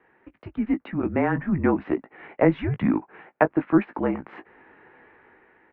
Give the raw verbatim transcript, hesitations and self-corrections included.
to give it to a man who knows it, as you do, at the first glance.